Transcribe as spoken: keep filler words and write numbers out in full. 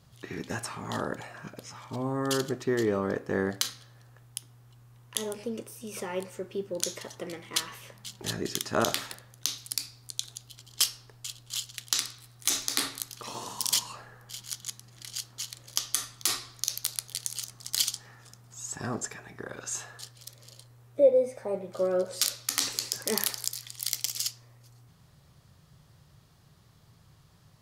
Dude, that's hard. That's hard material right there. I don't think it's designed for people to cut them in half. Yeah, these are tough. Oh. Sounds kind of gross. It is kind of gross.